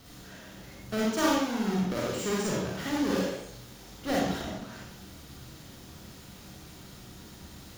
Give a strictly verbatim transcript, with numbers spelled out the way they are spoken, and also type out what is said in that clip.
呃，教育的学者呢，他也认同